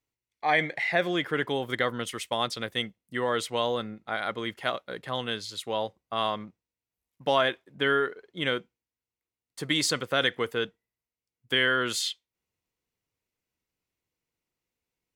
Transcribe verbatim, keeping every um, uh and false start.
I'm heavily critical of the government's response, and I think you are as well, and I, I believe Kel- uh, Kellen is as well. Um, but there, you know, to be sympathetic with it, there's